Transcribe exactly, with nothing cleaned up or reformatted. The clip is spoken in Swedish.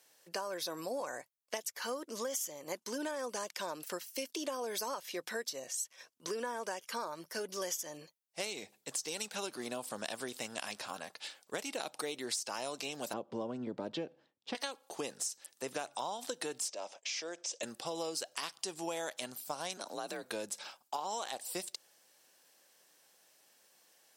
dollars or more. That's code LISTEN at Blue Nile dot com for fifty dollars off your purchase. Blue Nile dot com, code LISTEN. Hey, it's Danny Pellegrino from Everything Iconic. Ready to upgrade your style game without blowing your budget? Check out Quince. They've got all the good stuff, shirts and polos, activewear, and fine leather goods, all at fifty